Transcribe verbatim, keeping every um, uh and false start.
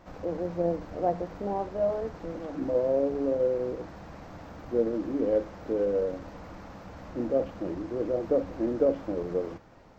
It was a, like a small village? Or small uh, village, we had uh, industrial, it was an industrial village.